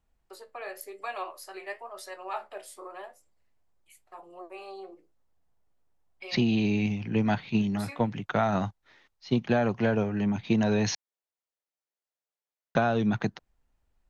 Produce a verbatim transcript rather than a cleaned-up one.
Entonces, para decir, bueno, salir a conocer nuevas personas está muy, eh, Sí, lo imagino, es inclusive, complicado. Sí, claro, claro, lo imagino, debe ser complicado y más que todo.